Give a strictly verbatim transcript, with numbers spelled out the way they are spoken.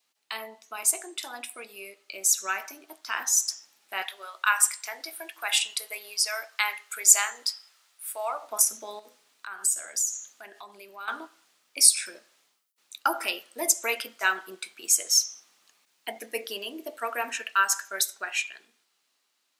And my second challenge for you is writing a test that will ask ten different questions to the user and present four possible answers when only one is true. Okay, let's break it down into pieces. At the beginning, the program should ask first question.